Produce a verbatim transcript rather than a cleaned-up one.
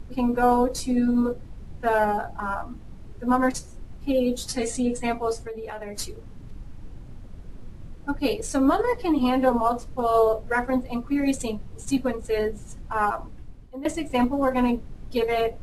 You can go to the, um, the Mummers page to see examples for the other two. Okay, so Mummer can handle multiple reference and query sequences. Um, in this example, we're going to give it